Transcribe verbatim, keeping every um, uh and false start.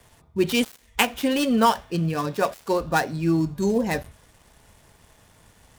which is actually not in your job scope but you do have